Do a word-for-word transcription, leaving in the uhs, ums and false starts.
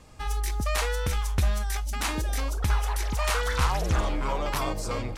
I'm gonna pop some